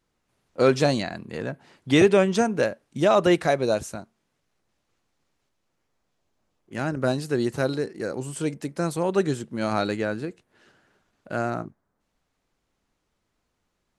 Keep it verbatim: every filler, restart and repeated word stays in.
Öleceksin yani diyelim. Geri döneceksin de ya adayı kaybedersen. Yani bence de yeterli ya, uzun süre gittikten sonra o da gözükmüyor hale gelecek. Ee,